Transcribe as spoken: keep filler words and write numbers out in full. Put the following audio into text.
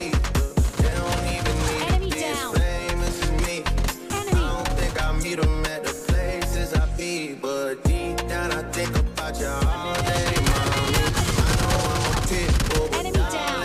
They don't even need to be as famous as me. I don't think I meet them at the places I be, but deep down I think about you all day, mommy. I know I'm a pit bull.